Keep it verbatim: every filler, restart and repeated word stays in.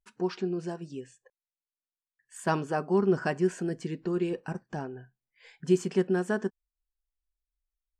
в пошлину за въезд. Сам Загор находился на территории Артана. Десять лет назад